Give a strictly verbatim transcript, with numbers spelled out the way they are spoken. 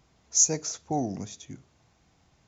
секс полностью